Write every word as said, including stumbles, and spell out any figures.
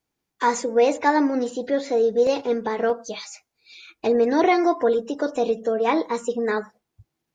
A su vez, cada municipio se divide en parroquias, el menor rango político territorial asignado.